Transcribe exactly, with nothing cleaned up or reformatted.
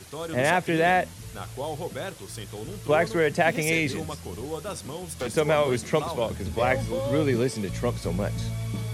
And after that, blacks were attacking Asians. But somehow it was Trump's fault because blacks really listened to Trump so much.